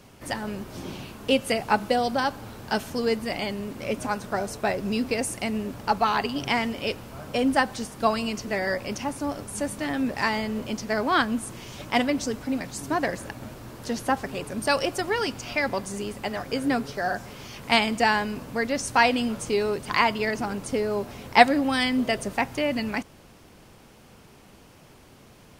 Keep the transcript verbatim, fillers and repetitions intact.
It's, um, it's a, a buildup of fluids, and it sounds gross, but mucus in a body, and it ends up just going into their intestinal system and into their lungs, and eventually pretty much smothers them, just suffocates them. So it's a really terrible disease, and there is no cure. And um, we're just fighting to, to add years on to everyone that's affected. And my